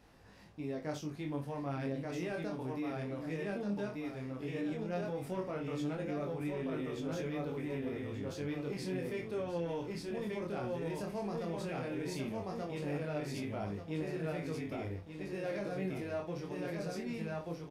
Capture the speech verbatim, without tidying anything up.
Y de acá surgimos en forma y acá inmediata, porque tiene tecnología de punta, y un gran confort para el personal que va a cubrir los eventos que tiene los eventos. Es un efecto muy importante. De esa forma estamos cerca del vecino y en las entradas principales. Y en las entradas principales. Desde acá también se le da apoyo con defensa civil, se le da apoyo